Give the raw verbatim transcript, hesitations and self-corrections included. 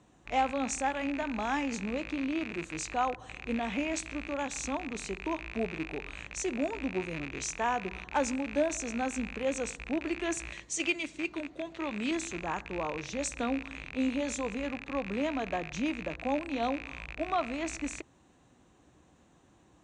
é avançar ainda mais no equilíbrio fiscal e na reestruturação do setor público. Segundo o governo do Estado, as mudanças nas empresas públicas significam compromisso da atual gestão em resolver o problema da dívida com a União, uma vez que